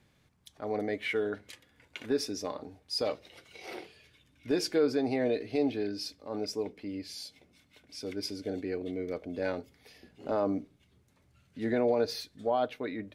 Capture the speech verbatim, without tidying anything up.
I want to make sure this is on. So this goes in here and it hinges on this little piece, so this is going to be able to move up and down. Um, you're going to want to watch what you're